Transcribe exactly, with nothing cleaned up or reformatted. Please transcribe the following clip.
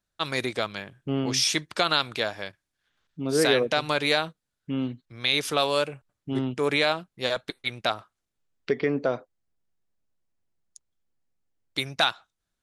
America में। वो हम्म। Ship का नाम क्या है? मुझे क्या पता। सैंटा मरिया, हम्म। मेफ्लावर, हम्म। विक्टोरिया या पिंटा? पिकिंटा। पिंटा।